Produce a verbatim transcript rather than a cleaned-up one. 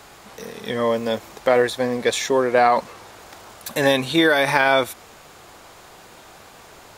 you know, and the, the batteries venting gets shorted out. And then here I have